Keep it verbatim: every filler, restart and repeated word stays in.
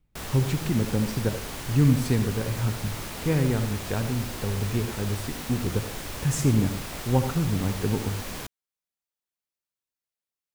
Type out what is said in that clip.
ꯍꯧꯖꯤꯛꯀꯤ ꯃꯇꯝꯁꯤꯗ ꯌꯨꯝ ꯁꯦꯝꯕꯗ ꯑꯩꯍꯥꯛꯅ ꯀꯌꯥ ꯌꯥꯝꯅ ꯆꯥꯗꯤꯡ ꯇꯧꯕꯒꯦ ꯍꯥꯏꯕꯁꯤ ꯎꯕꯗ ꯇꯁꯦꯡꯅ ꯋꯥꯈꯜ ꯅꯨꯡꯉꯥꯏꯇꯕ ꯑꯣꯏ ꯫